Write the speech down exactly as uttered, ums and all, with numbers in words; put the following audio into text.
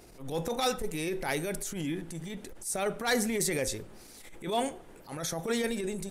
গতকাল থেকে টাইগার থ্রির টিকিট সারপ্রাইজলি এসে গেছে এবং আমরা সকলেই জানি যেদিন